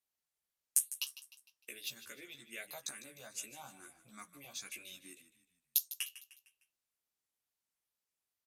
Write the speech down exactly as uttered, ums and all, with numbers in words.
Ebicweka bibiri bya kataano ebya kinaana ni makumi ashatu n'ibiri.